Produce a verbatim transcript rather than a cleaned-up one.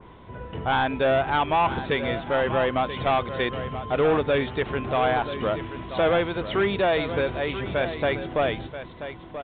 And uh, our marketing is very, very much targeted at all of those different diaspora. So over the three days that Asia Fest takes place,